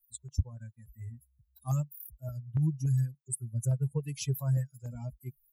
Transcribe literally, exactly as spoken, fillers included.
इसको छुआरा कहते हैं। आप दूध जो है उसमें बज़ात खुद एक शिफा है। अगर आप एक